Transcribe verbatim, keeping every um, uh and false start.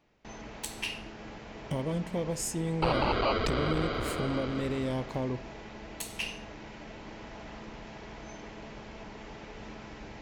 Abantu abasinga tebamanyi kufumba mmere ya kalo.